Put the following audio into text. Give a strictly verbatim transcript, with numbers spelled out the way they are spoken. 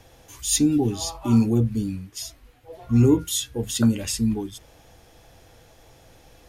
Symbols in web beings: globes of similar symbols.